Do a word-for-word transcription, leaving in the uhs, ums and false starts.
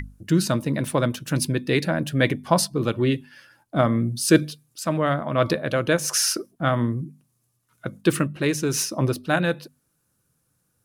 do something and for them to transmit data and to make it possible that we um, sit somewhere on our de- at our desks um, at different places on this planet